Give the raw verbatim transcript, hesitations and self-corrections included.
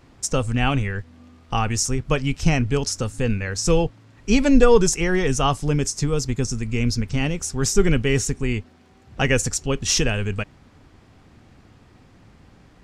stuff down here, obviously, but you can build stuff in there. So even though this area is off limits to us because of the game's mechanics, we're still going to basically, I guess, exploit the shit out of it by